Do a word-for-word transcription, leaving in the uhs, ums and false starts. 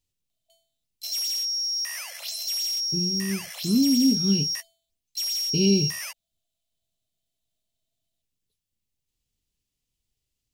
うーん、うんうん、はい。ええ。